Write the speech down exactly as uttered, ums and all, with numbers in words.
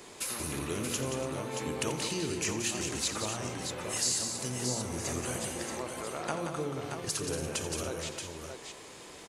When you learn Torah, you don't hear a Jewish baby's cry. There's something wrong with your learning. Our goal is to learn Torah.